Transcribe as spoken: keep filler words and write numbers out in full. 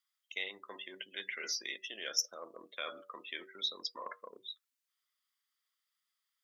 gain computer literacy if you just hand them tablet computers and smartphones.